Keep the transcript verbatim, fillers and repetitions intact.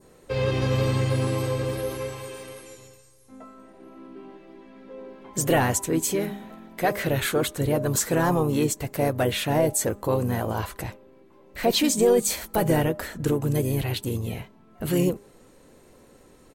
Здравствуйте. Как хорошо, что рядом с храмом есть такая большая церковная лавка. Хочу сделать подарок другу на день рождения. Вы